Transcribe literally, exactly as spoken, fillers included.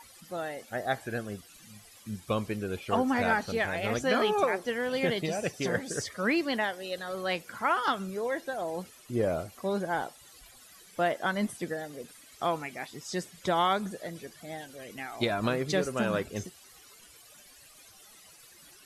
but I accidentally bump into the shorts. Oh my gosh, yeah, I I'm accidentally like, no! tapped it earlier and it just started screaming at me, and I was like, calm yourself. Yeah. Close up. But on Instagram, it's, oh my gosh, it's just dogs and Japan right now. Yeah, my, if you just go to my, like, Inst-